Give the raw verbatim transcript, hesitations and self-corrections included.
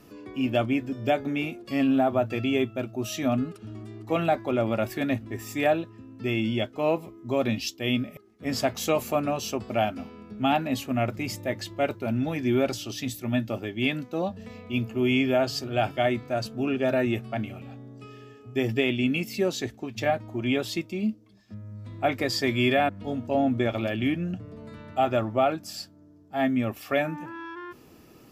y David Dagmi en la batería y percusión, con la colaboración especial de Yakov Gorenstein en saxófono soprano. Mann es un artista experto en muy diversos instrumentos de viento, incluidas las gaitas búlgara y española. Desde el inicio se escucha Curiosity, al que seguirán Un pont vers la lune, Other Waltz, I'm Your Friend,